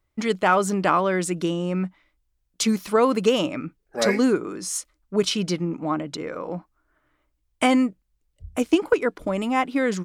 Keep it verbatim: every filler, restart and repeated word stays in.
one hundred thousand dollars a game to throw the game, right. to lose, which he didn't want to do. And I think what you're pointing at here is